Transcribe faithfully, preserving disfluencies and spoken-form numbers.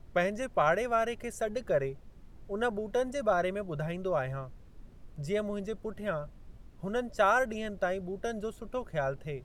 पंहिंजे पाड़े वारे खे सॾु करे उन ॿूटनि जे बारे में ॿुधाईंदो आहियां जीअं मुंहिंजे पुठियां हुननि चार ॾींहनि ताईं ॿूटनि जो सुठो ख़्यालु थिए।